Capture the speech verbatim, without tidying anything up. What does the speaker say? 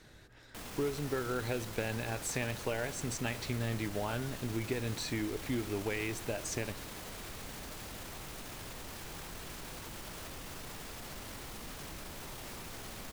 Rosenberger has been at Santa Clara since nineteen ninety-one, and we get into a few of the ways that Santa